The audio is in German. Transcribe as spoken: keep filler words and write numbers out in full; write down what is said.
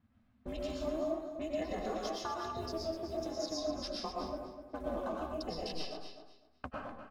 Mitglieder der Deutschen Schachorganisation gesprochen, am Abend